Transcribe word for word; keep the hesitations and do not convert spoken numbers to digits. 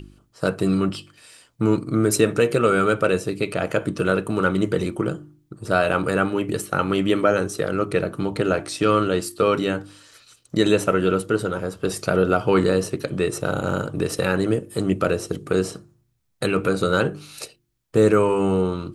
O sea, tiene mucho... mu- me- siempre que lo veo me parece que cada capítulo era como una mini película. O sea, era, era muy, estaba muy bien balanceado en lo que era como que la acción, la historia y el desarrollo de los personajes, pues claro, es la joya de ese, ca- de esa, de ese anime, en mi parecer, pues, en lo personal. Pero